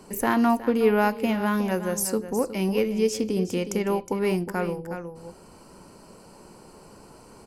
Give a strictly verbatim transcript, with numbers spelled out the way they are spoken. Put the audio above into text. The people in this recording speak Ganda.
esaana okuliirwako envanga za ssupu engeri gye kiri nti etera okuba enkalubo.